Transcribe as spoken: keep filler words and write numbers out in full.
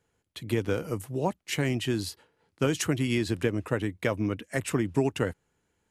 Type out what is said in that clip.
together of what changes those twenty years of democratic government actually brought to